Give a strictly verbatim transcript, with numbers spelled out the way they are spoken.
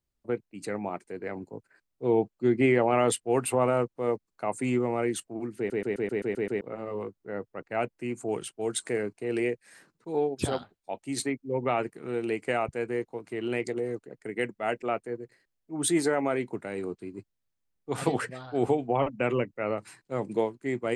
पे टीचर मारते थे हमको, तो क्योंकि हमारा स्पोर्ट्स वाला प- काफी हमारी स्कूल पे, पे, पे, पे, पे, पे, पे, अ, प्रख्यात थी स्पोर्ट्स के, के लिए। तो अच्छा। सब हॉकी स्टिक लोग आ- लेके आते थे को- खेलने के लिए, क्रिकेट बैट लाते थे, तो उसी से हमारी कुटाई होती थी। तो अरे वाह! वो बहुत डर लगता था हमको कि भाई